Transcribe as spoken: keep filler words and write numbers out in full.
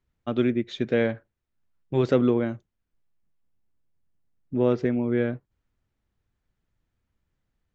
माधुरी दीक्षित है, वो सब लोग हैं। बहुत सही मूवी है।